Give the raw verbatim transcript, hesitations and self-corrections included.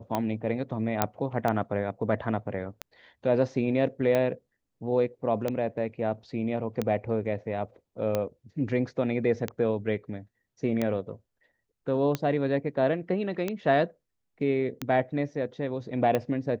Perform नहीं करेंगे तो हमें आपको हटाना पड़ेगा, आपको बैठाना पड़ेगा। तो एज अ सीनियर प्लेयर वो एक प्रॉब्लम रहता है कि आप सीनियर होके बैठोगे कैसे, आप ड्रिंक्स तो नहीं दे सकते हो ब्रेक में, सीनियर हो तो तो वो सारी वजह के कारण कहीं ना कहीं शायद कि बैठने से अच्छा है, वो एम्बैरेसमेंट से